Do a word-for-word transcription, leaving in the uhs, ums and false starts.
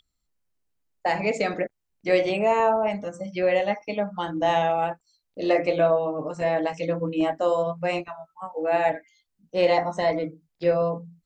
Sabes que siempre yo llegaba, entonces yo era la que los mandaba, la que los, o sea, la que los unía a todos, venga, vamos a jugar. Era, o sea, yo, yo